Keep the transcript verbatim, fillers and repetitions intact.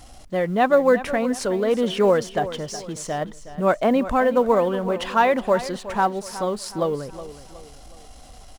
"There never were trains so late as yours, Duchess," he said, "nor any part of the world in which hired horses travel so slowly."